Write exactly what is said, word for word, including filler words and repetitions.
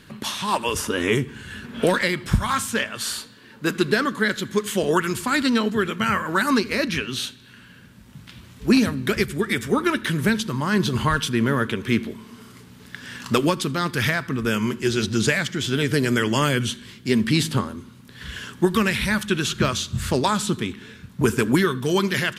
policy or a process that the Democrats have put forward and fighting over it about around the edges, we have, if we're, if we're going to convince the minds and hearts of the American people that what's about to happen to them is as disastrous as anything in their lives in peacetime, we're going to have to discuss philosophy with it. We are going to have